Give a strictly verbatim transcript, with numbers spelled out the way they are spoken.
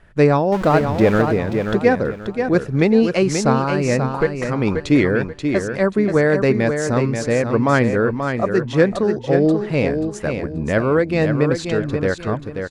They all got all dinner got then dinner together, together, with many with a many sigh a and quick coming quick tear, coming tear, as everywhere, as everywhere they met some they met sad some reminder, reminder of the gentle, of the gentle old hands that would never again never minister again to their comfort.